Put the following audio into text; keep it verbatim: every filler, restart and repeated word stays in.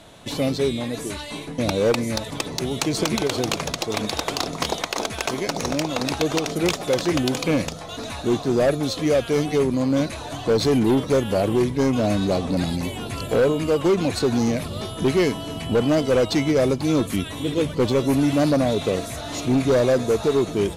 इस तरह से इन्होंने पेश आया नहीं है तो वो किस तरीके से ठीक है। उन्होंने उनको तो सिर्फ पैसे लूटते हैं, वो इक़्तिदार में इसलिए आते हैं कि उन्होंने पैसे लूट कर बाहर भेजने में अमलाक बनाने और उनका कोई मकसद नहीं है। देखिए वरना कराची की हालत नहीं होती, कचरा कुंडी ना बना होता, स्कूल के हालात बेहतर होते।